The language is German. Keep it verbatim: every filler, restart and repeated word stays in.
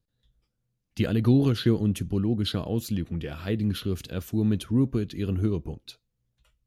Die allegorische und typologische Auslegung der Heiligen Schrift erfuhr mit Rupert ihren Höhepunkt.